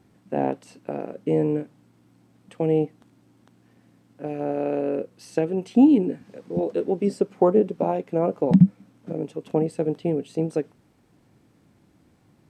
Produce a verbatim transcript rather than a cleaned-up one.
that uh, in twenty seventeen it will, it will be supported by Canonical um, until twenty seventeen, which seems like